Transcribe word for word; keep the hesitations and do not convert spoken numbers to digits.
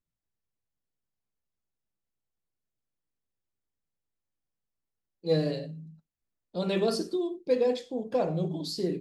É, é um negócio é tu pegar, tipo, cara, meu conselho.